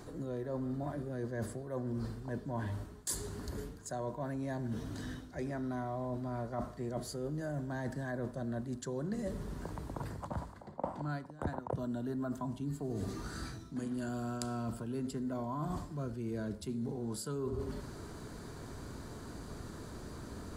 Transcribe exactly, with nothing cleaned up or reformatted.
Người đông, mọi người về phố đông mệt mỏi. Chào bà con anh em. Anh em nào mà gặp thì gặp sớm nhá. Mai thứ hai đầu tuần là đi trốn đấy. Mai thứ hai đầu tuần là lên văn phòng chính phủ. Mình uh, phải lên trên đó bởi vì uh, trình bộ hồ sơ